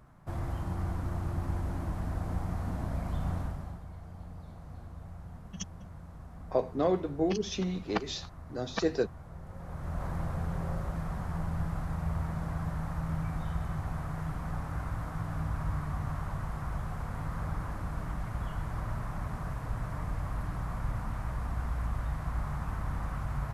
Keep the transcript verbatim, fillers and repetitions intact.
As no de boer siik is, dan sit er.